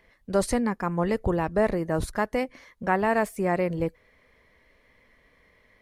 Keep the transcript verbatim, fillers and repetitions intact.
Dozenaka molekula berri dauzkate galaraziaren lekuan.